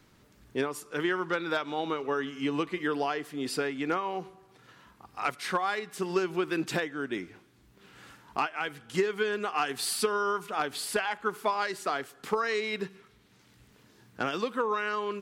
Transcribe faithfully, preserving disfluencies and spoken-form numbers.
You know, have you ever been to that moment where you look at your life and you say, you know, I've tried to live with integrity. I, I've given, I've served, I've sacrificed, I've prayed. And I look around